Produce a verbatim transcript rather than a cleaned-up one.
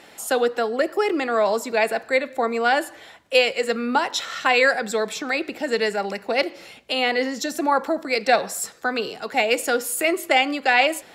So with the liquid minerals, you guys, upgraded formulas, it is a much higher absorption rate because it is a liquid, and it is just a more appropriate dose for me, okay? So since then, you guys,